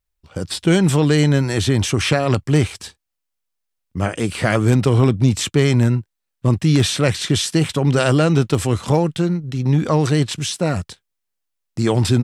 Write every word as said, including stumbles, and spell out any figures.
Het steun verlenen is een sociale plicht. Maar ik ga winterhulp niet spenen, want die is slechts gesticht om de ellende te vergroten die nu al reeds bestaat. Die ons in